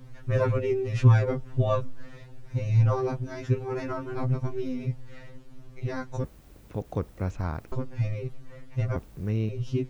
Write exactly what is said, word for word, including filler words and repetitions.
เมลาโทนินที่ช่วยแบบพวกให้นอนหลับง่ายขึ้นพอได้นอนไม่หลับแล้วก็มียากดพวกกดประสาทกดให้ให้แบบไม่คิด